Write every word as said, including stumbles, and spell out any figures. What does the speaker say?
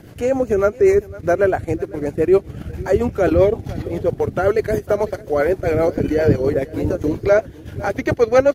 Qué emocionante es darle a la gente, porque en serio hay un calor insoportable, casi estamos a cuarenta grados el día de hoy aquí en Tuxtla. Así que pues bueno,